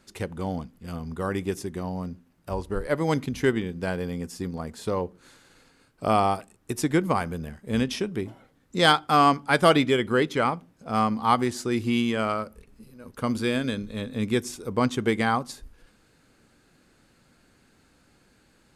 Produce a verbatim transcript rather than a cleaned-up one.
It's kept going. Um, Gardy gets it going. Ellsbury. Everyone contributed that inning, it seemed like. So uh, it's a good vibe in there, and it should be. Yeah, um, I thought he did a great job. Um, obviously, he uh, you know comes in and, and, and gets a bunch of big outs.